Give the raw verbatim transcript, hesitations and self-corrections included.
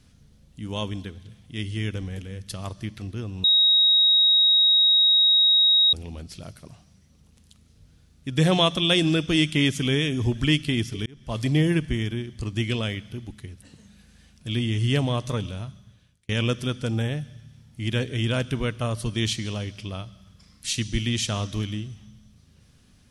യുവാവിൻ്റെ മേലെ, യഹ്യയുടെ മേലെ ചാർത്തിയിട്ടുണ്ട് എന്ന് നിങ്ങൾ മനസ്സിലാക്കണം. ഇദ്ദേഹം മാത്രമല്ല, ഇന്നിപ്പോൾ ഈ കേസിൽ, ഹുബ്ലി കേസിൽ പതിനേഴ് പേര് പ്രതികളായിട്ട് ബുക്ക് ചെയ്തു. അതിൽ യഹ്യ മാത്രമല്ല, കേരളത്തിലെ തന്നെ ഈര ഈരാറ്റുപേട്ട സ്വദേശികളായിട്ടുള്ള ഷിബിലി, ഷാദുലി,